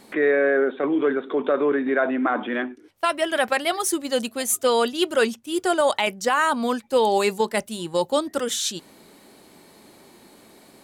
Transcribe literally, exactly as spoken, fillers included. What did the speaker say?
che saluto gli ascoltatori di Radio Immagine. Fabio, allora parliamo subito di questo libro. Il titolo è già molto evocativo, Contro Sci.